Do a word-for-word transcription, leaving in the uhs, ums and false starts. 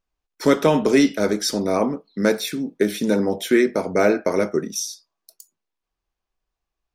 Pointant Bree avec son arme, Matthew est finalement tué par balle par la police.